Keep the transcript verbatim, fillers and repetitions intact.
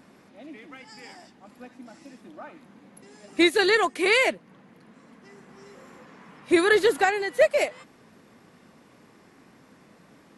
Stay right there. I'm flexing my citizen right. He's a little kid. He would have just gotten a ticket.